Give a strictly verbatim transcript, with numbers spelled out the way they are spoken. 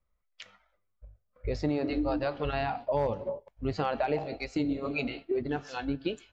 केसी नियोगी को अध्यक्ष बनाया और उन्नीस सौ अड़तालीस में केसी नियोगी ने योजना फैलाने की